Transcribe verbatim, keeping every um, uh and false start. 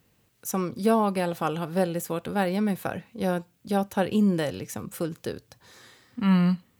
som jag i alla fall har väldigt svårt att värja mig för. Jag, jag tar in det liksom fullt ut. Mm.